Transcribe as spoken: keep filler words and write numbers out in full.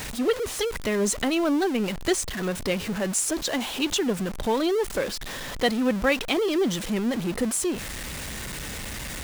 You wouldn't think there was anyone living at this time of day who had such a hatred of Napoleon the First that he would break any image of him that he could see.